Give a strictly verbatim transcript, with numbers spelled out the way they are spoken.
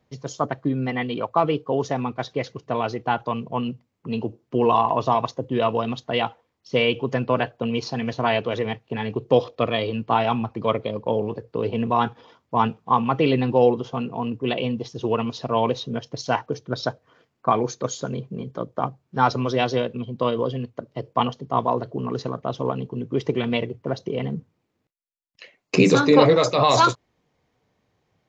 sata kymmenen, niin joka viikko useamman kanssa keskustellaan sitä, että on, on niin kuin pulaa osaavasta työvoimasta, ja se ei, kuten todettu, missään nimessä rajoitu esimerkkinä niin kuin tohtoreihin tai ammattikorkeakoulutettuihin, vaan, vaan ammatillinen koulutus on, on kyllä entistä suuremmassa roolissa myös tässä sähköistyvässä kalustossa, niin, niin tota, nämä on sellaisia asioita, mihin toivoisin, että, että panostetaan valtakunnallisella tasolla niin kuin nykyistä kyllä merkittävästi enemmän. Kiitos Tiina hyvästä haasteesta.